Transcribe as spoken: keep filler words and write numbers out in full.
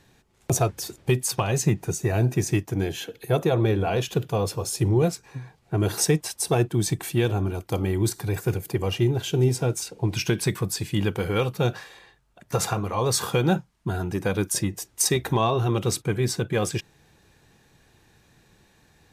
Es hat zwei Seiten. Die eine Seite ist, ja, die Armee leistet das, was sie muss. Nämlich seit zweitausendvier haben wir ja die Armee ausgerichtet auf die wahrscheinlichsten Einsätze, Unterstützung von zivilen Behörden. Das haben wir alles können. Wir haben in dieser Zeit zigmal haben wir das bewiesen bei Assistenten.